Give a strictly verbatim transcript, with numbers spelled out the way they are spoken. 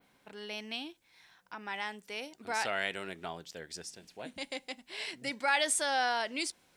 Marlene, Amarante. Brought... I'm sorry, I don't acknowledge their existence. What? They brought us a newspaper